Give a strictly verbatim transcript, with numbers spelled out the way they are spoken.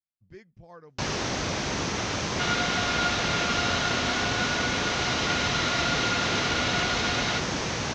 big part of